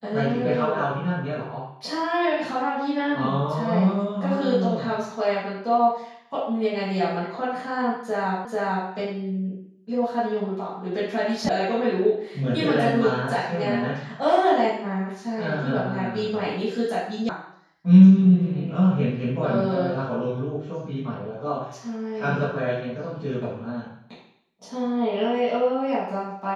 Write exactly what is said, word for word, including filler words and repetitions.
หมายถึงไปเคานต์ดาวน์ที่นั่นเงี้ยเหรอ? ใช่ ไปเคานต์ดาวน์ที่นั่น อ๋อ ใช่ ก็คือตรง Times Square มันก็ ค ยังไงดีอะ มันค่อนข้างจะ จะเป็น เรียกว่าค่านิยมหรือเปล่า หรือเป็น tradition อะไรก็ไม่รู้ ทเหมือนี่เป็น มันจะดูแลนด์มาร์ก ใช่ไหม? จัดงาน เออ แลนด์มาร์ก ใช่ อา ที่แบบงานปีใหม่ๆ นี่คือจัดยิ่ง ใหญ่ อืม อืม เออ เห็น เห็นบ่อยเหมือนกันเวเออ ลาเขาลงรูปช่วงปีใหม่ แล้วก็ ใชTimes ่ Square ยังไงก็ต้องเจอบ่อยมาก ใช่ ก็เลย เออ อยากจะไป